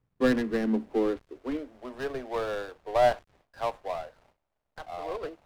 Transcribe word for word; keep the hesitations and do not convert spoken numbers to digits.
Brandon Graham, of course. We we really were blessed health-wise. Absolutely. Um,